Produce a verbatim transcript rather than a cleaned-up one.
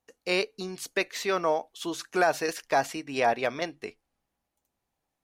e inspeccionó sus clases casi diariamente.